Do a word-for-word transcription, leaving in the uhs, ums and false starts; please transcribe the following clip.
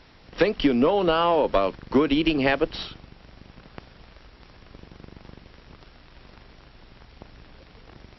Think you know now about good eating habits?